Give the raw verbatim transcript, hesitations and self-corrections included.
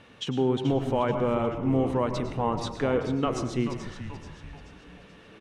vegetables, more fibre, more variety of plants, go nuts and seeds.